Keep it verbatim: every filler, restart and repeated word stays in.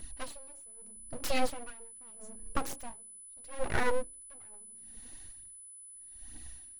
as she listened, and tears ran down her face, but still, she turned Anne and Anne.